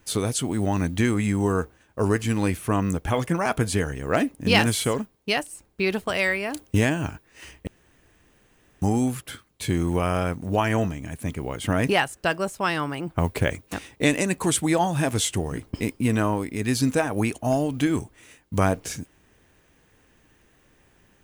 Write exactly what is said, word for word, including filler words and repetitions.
So that's what we want to do. You were originally from the Pelican Rapids area, right? In yes. Minnesota? Yes. Beautiful area. Yeah. Moved to uh, Wyoming, I think it was, right? Yes, Douglas, Wyoming. Okay. Yep. And, and, of course, we all have a story. It, you know, it isn't that. We all do. But